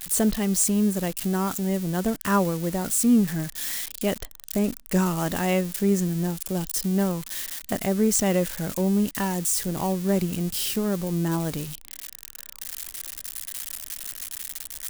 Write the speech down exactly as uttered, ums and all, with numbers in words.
It sometimes seems that I cannot live another hour without seeing her, yet, thank God, I have reason enough left to know that every sight of her only adds to an already incurable malady.